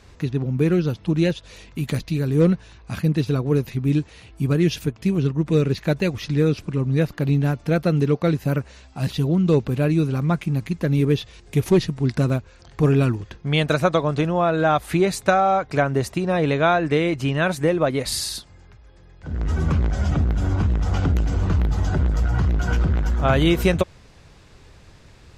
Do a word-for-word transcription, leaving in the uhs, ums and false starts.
que es de bomberos de Asturias y Castilla y León, agentes de la Guardia Civil y varios efectivos del grupo de rescate auxiliados por la unidad canina tratan de localizar al segundo operario de la máquina quitanieves que fue sepultada por el alud. Mientras tanto, continúa la fiesta clandestina ilegal de Llinars del Vallés. Allí ciento